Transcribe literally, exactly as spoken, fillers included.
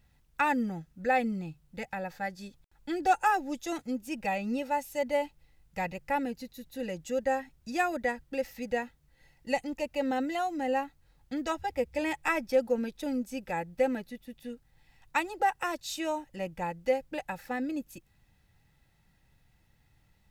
anɔ blaene ɖe alafa dzi. Ŋdɔ aʋu tso ŋdi ga enyi va se ɖe ga ɖeka me tututu le dzo ɖa, yawo ɖa kple fi ɖa. Le ŋkeke mamlɛawo me la, ŋdɔ ƒe keklẽ adze egɔme tso ŋdi ga ade me tututu. Anyigba atsyɔ le ga de kple afã miniti